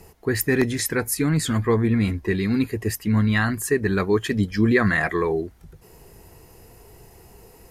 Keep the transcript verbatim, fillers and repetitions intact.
Queste registrazioni sono probabilmente le uniche testimonianze della voce di Julia Marlowe.